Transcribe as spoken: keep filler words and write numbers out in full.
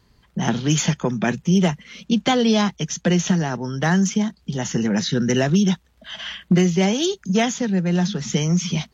la risa compartida. Italia expresa la abundancia y la celebración de la vida. Desde ahí ya se revela su esencia,